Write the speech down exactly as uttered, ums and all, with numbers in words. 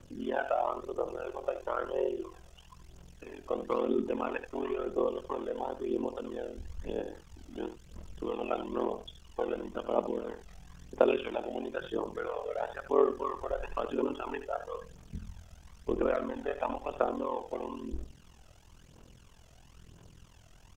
y ya estaban tratando de contactarme ellos eh, con todo el tema del estudio, de todos los problemas que vimos también. Eh, yo tuve algunos problemitas para poder establecer la comunicación, pero gracias por, por, por el espacio que nos han brindado, porque realmente estamos pasando por un